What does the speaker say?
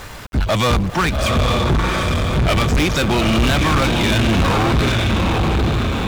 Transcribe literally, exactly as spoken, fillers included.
of a breakthrough, of a faith that will never again know death.